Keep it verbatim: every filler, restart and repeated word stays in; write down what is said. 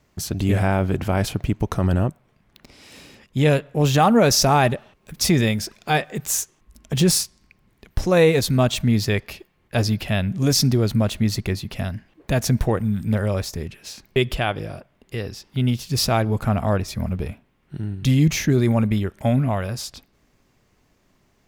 So do you yeah. have advice for people coming up? Yeah. Well, genre aside, two things. I, it's just play as much music as you can. Listen to as much music as you can. That's important in the early stages. Big caveat is you need to decide what kind of artist you want to be. Mm. Do you truly want to be your own artist?